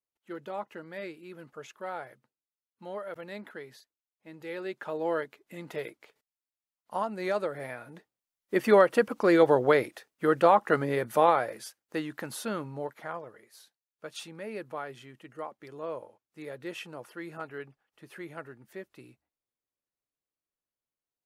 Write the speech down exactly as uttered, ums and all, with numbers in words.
Your doctor may even prescribe more of an increase in daily caloric intake. On the other hand, if you are typically overweight, your doctor may advise that you consume more calories, but she may advise you to drop below the additional three hundred to three hundred fifty